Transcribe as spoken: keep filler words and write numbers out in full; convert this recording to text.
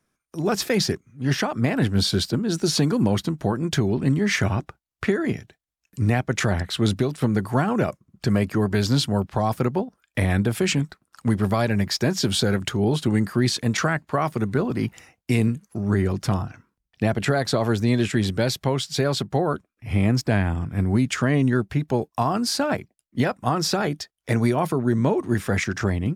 let's face it, your shop management system is the single most important tool in your shop, period. NapaTrax was built from the ground up to make your business more profitable and efficient. We provide an extensive set of tools to increase and track profitability in real time. NapaTrax offers the industry's best post-sale support, hands down, and we train your people on site. Yep, on site. And we offer remote refresher training